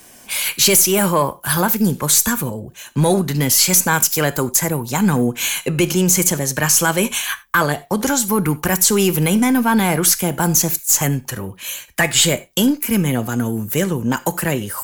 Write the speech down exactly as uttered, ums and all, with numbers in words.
Že s jeho hlavní postavou, mou dnes šestnáctiletou dcerou Janou, bydlím sice ve Zbraslavi, ale od rozvodu pracuji v nejmenované ruské bance v centru, takže inkriminovanou vilu na okraji